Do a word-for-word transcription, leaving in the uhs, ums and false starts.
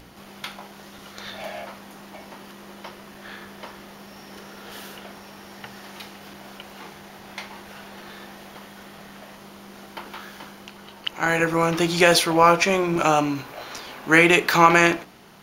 Alright everyone, thank you guys for watching. Um, rate it, comment.